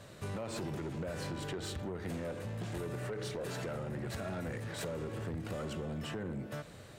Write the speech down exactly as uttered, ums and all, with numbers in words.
Nice little bit of maths is just working out where the fret slots go in a guitar neck so that the thing plays well in tune.